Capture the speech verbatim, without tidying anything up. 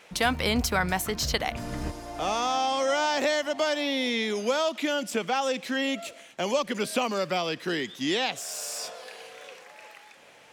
Jump into our message today. All right, hey everybody. Welcome to Valley Creek and welcome to summer at Valley Creek. Yes.